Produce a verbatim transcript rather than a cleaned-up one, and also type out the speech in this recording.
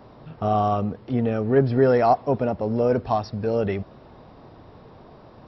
Um, you know, ribs really open up a load of possibility.